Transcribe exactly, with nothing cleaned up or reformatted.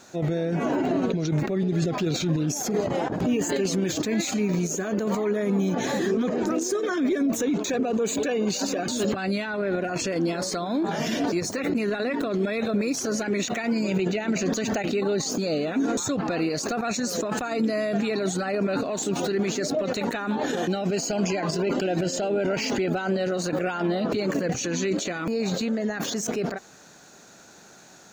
Może by powinny być na pierwszym miejscu. Jesteśmy szczęśliwi, zadowoleni. No co nam więcej trzeba do szczęścia? Wspaniałe wrażenia są. Jest tak niedaleko od mojego miejsca zamieszkania, nie wiedziałam, że coś takiego istnieje. Super jest, towarzystwo fajne, wielu znajomych osób, z którymi się spotykam. Nowy Sącz jak zwykle wesoły, rozśpiewany, rozegrany, piękne przeżycia. Jeździmy na wszystkie